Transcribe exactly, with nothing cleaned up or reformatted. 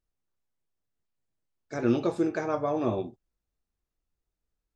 Cara, eu nunca fui no carnaval, não.